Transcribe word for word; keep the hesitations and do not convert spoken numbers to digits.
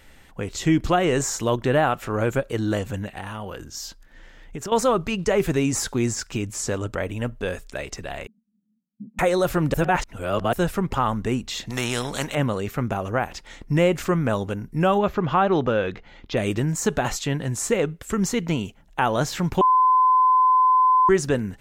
where two players slogged it out for over eleven hours. It's also a big day for these Squiz kids celebrating a birthday today. Kayla from Bath, from Palm Beach, Neil and Emily from Ballarat, Ned from Melbourne, Noah from Heidelberg, Jaden, Sebastian and Seb from Sydney, Alice from Port Brisbane,